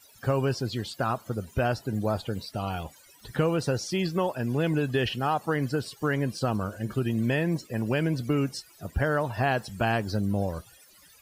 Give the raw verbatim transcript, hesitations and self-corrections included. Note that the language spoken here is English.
Tecovas is your stop for the best in Western style. Tecovas has seasonal and limited edition offerings this spring and summer, including men's and women's boots, apparel, hats, bags, and more.